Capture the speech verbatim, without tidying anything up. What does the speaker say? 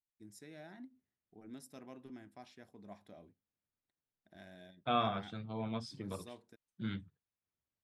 جنسية يعني. والمستر برضو ما ينفعش ياخد راحته قوي. آه اه، مع عشان هو مصري برضه. بالظبط. امم